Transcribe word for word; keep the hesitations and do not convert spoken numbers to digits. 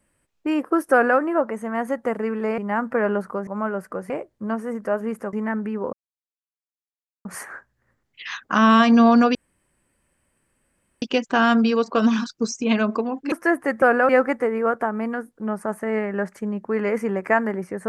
Sí, justo, lo único que se me hace terrible, cocinan, pero los co como los cocé, no sé si tú has visto, cocinan vivos. Ay, no, no vi que estaban vivos cuando los pusieron, como que Justo este tolo, yo que te digo, también nos, nos hace los chinicuiles y le quedan deliciosos.